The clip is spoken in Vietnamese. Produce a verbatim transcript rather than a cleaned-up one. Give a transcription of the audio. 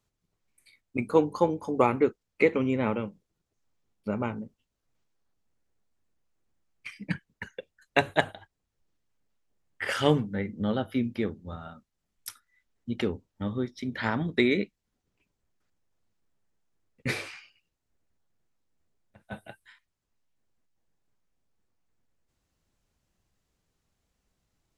Mình không không không đoán được kết nó như nào đâu, dã man đấy. Không đấy, nó là phim kiểu mà như kiểu nó hơi trinh thám một tí ấy.